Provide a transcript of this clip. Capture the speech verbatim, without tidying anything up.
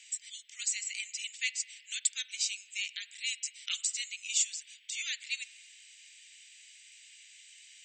whole process, and in fact not publishing the agreed outstanding issues. Do you agree with